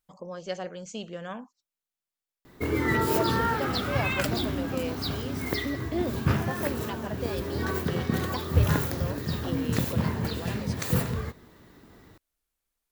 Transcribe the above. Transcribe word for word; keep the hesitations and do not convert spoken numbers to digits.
como decías al principio, ¿no? Estoy absolutamente de acuerdo con lo que decís. Quizás hay una parte de mí que está esperando eh, con la marihuana me sucede